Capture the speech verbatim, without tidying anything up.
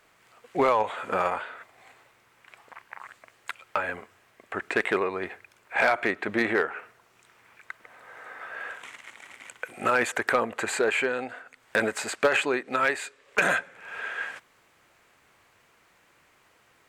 Well, uh, I am particularly happy to be here. Nice to come to session, and it's especially nice